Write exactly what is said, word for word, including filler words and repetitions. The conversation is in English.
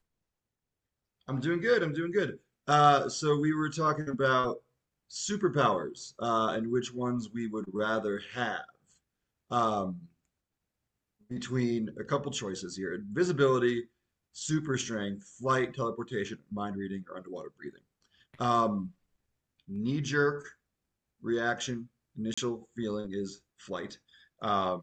I'm doing good. I'm doing good. Uh, so we were talking about superpowers uh, and which ones we would rather have. Um, Between a couple choices here: invisibility, super strength, flight, teleportation, mind reading, or underwater breathing. Um, Knee-jerk reaction, initial feeling is flight. Um,